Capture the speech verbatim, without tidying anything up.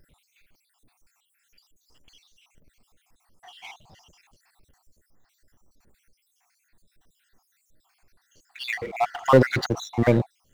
من